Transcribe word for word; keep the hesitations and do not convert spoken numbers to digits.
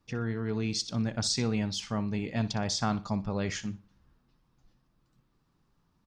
Jury released on the Assylians from the Anti-Sun compilation.